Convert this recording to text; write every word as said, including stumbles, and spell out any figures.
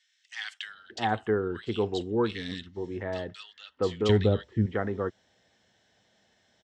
after TakeOver War Games, where we had the build up to Johnny Gargano